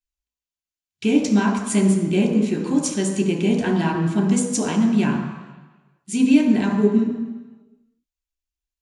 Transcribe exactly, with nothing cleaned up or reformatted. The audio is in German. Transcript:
Geldmarktzinsen gelten für kurzfristige Geldanlagen von bis zu einem Jahr. Sie werden erhoben,